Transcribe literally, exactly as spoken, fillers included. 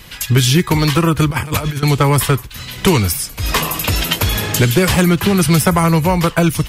بتجيكم من درة البحر الأبيض المتوسط تونس. نبدأ حلم تونس من سبعة نوفمبر ألف